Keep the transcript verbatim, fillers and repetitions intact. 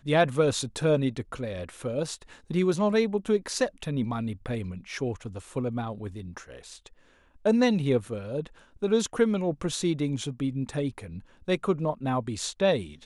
The adverse attorney declared, first, that he was not able to accept any money payment short of the full amount with interest, and then he averred that as criminal proceedings had been taken, they could not now be stayed,